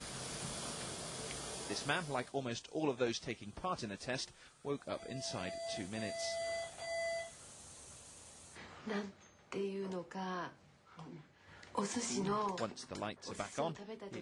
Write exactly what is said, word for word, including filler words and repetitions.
This man, like almost all of those taking part in the test, woke up inside two minutes. なんていうのか、お寿司の Once the lights are back on,